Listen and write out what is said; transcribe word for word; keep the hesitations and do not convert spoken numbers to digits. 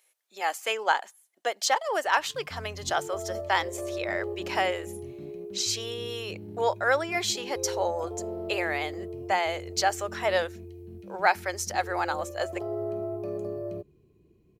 Yeah, say less. But Jenna was actually coming to Jessel's defense here because she, well, earlier she had told Aaron that Jessel kind of referenced everyone else as the